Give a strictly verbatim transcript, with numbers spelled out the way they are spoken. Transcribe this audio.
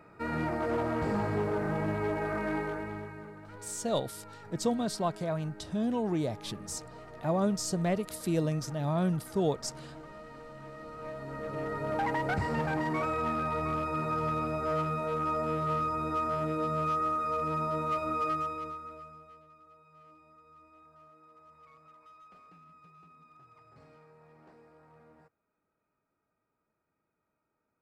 Self, it's almost like our internal reactions, our own somatic feelings and our own thoughts.